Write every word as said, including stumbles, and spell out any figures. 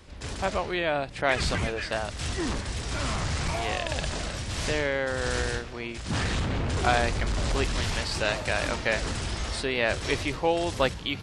How about we uh, try some of this out? Yeah, there we... I completely missed that guy. Okay, so yeah, if you hold, like, you